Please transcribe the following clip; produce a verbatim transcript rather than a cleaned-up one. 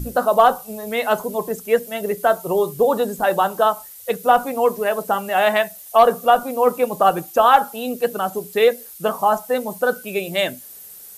इंतखाबात में अस्कुर notice case में गुज़िश्ता रोज दो जज साहिबान का इख्तिलाफी नोट जो है वो सामने आया है और इख्तिलाफी नोट के मुताबिक चार तीन के तनासुब से दरखास्तें मुस्तरद की गई हैं।